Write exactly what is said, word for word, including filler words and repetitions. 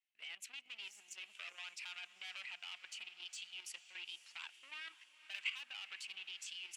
and so we've been using Zoom for a long time. I've never had the opportunity to use a three D platform, but I've had the opportunity to use